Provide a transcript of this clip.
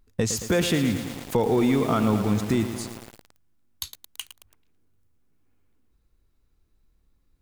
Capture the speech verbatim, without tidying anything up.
especially for Oyo and Ogun State.